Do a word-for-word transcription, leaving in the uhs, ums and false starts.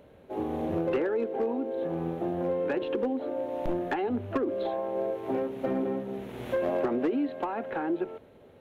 dairy foods, vegetables, and fruits. From these five kinds of